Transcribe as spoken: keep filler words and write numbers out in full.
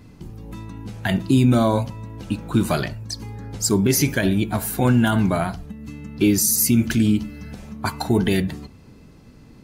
an email equivalent. So basically, a phone number is simply a coded